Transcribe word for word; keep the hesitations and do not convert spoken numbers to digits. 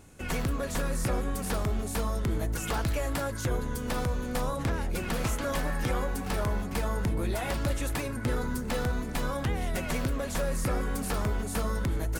Один большой сон, сон, сон, это сладкая ночь, ом, ном, и мы снова пьем, пьем, пьем, гуляем ночью, спим днем, днем, днем. Один большой сон, сон, сон, это